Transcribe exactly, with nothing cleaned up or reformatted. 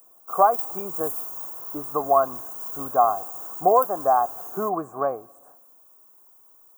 Christ Jesus is the one who died. More than that, who was raised.